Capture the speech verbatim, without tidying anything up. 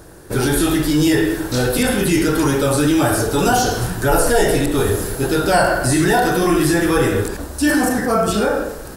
Это же все-таки не тех людей, которые там занимаются, это наша городская территория. Это та земля, которую взяли в аренду. Тихоновское кладбище, да?